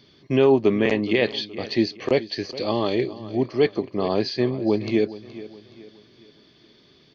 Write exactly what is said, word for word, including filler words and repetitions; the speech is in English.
know the man yet, but his practiced eye would recognize him when he appeared.